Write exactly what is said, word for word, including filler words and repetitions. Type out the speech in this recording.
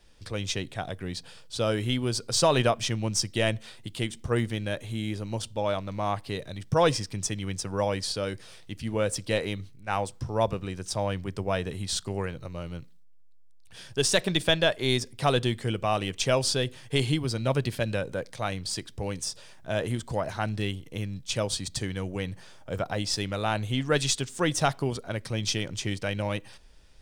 clean sheet categories. So he was a solid option once again. He keeps proving that he is a must-buy on the market, and his price is continuing to rise. So if you were to get him, now's probably the time with the way that he's scoring at the moment. The second defender is Kalidou Koulibaly of Chelsea. He, he was another defender that claimed six points. Uh, he was quite handy in Chelsea's two nil win over A C Milan. He registered three tackles and a clean sheet on Tuesday night.